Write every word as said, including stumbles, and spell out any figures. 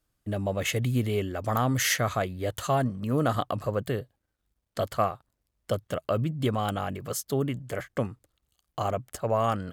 न मम शरीरे लवणांशः यथा न्यूनः अभवत् तथा तत्र अविद्यमानानि वस्तूनि द्रष्टुम् आरब्धवान्।